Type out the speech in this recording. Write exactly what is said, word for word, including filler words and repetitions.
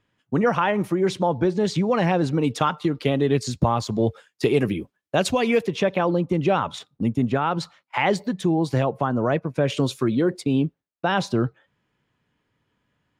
When you're hiring for your small business, you want to have as many top-tier candidates as possible to interview. That's why you have to check out LinkedIn Jobs. LinkedIn Jobs has the tools to help find the right professionals for your team faster